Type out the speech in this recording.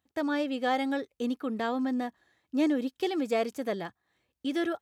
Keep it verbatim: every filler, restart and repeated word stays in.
ശക്തമായ വികാരങ്ങൾ എനിക്ക് ഉണ്ടാവുമെന്ന് ഞാൻ ഒരിക്കലും വിചാരിച്ചതല്ല. ഇതൊരു